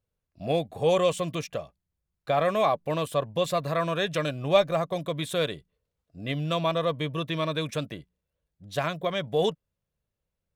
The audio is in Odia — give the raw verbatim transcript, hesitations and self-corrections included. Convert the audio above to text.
ମୁଁ ଘୋର ଅସନ୍ତୁଷ୍ଟ, କାରଣ ଆପଣ ସର୍ବସାଧାରଣରେ ଜଣେ ନୂଆ ଗ୍ରାହକଙ୍କ ବିଷୟରେ ନିମ୍ନ ମାନର ବିବୃତିମାନ ଦେଉଛନ୍ତି, ଯାହାଙ୍କୁ ଆମେ ବହୁତ